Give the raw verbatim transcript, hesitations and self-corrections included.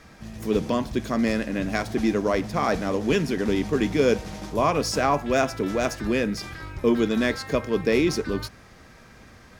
for the bumps to come in, and it has to be the right tide. Now the winds are going to be pretty good. A lot of southwest to west winds over the next couple of days, it looks